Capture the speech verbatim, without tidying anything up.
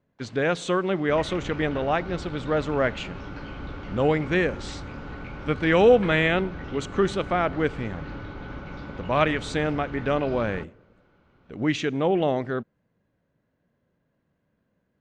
His death, certainly we also shall be in the likeness of his resurrection, knowing this, that the old man was crucified with him, that the body of sin might be done away, that we should no longer